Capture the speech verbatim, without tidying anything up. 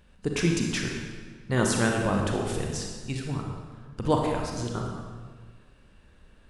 The treaty tree, now surrounded by a tall fence, is one. The blockhouse is another.